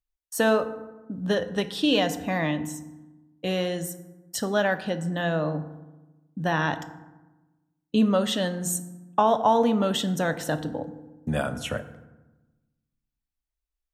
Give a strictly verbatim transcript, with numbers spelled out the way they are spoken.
So the, the key as parents is to let our kids know that emotions, all, all emotions are acceptable. Yeah, that's right.